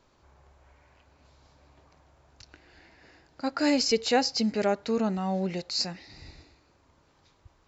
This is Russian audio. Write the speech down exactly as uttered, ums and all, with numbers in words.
какая сейчас температура на улице